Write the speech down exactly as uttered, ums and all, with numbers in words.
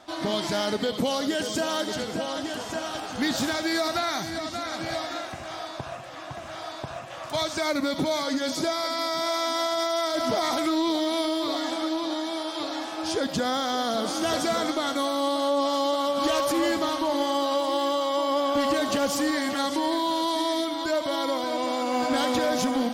با ضرب پای سنج میشنوی یا نه؟ با ضرب پای سنج پهلو شکست نزن منو یتیممو دیگه کسی نمونده برام نکش